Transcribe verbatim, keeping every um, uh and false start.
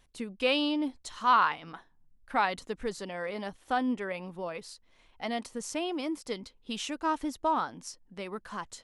"To gain time," cried the prisoner in a thundering voice, and at the same instant he shook off his bonds. They were cut.